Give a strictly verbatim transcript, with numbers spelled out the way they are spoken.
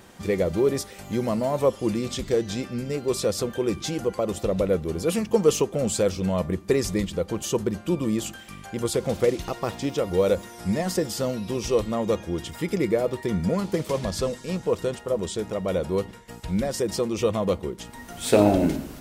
entregadores e uma nova política de negociação coletiva para os trabalhadores. A gente conversou com o Sérgio Nobre, presidente da C U T, sobre tudo isso e você confere a partir de agora nessa edição do Jornal da C U T. Fique ligado, tem muita informação importante para você, trabalhador, nessa edição do Jornal da C U T. São